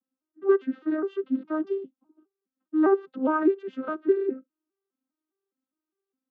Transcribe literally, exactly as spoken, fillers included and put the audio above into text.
Dois-tu faire ce qu'il t'a dit? Lève-toi et tu seras pur.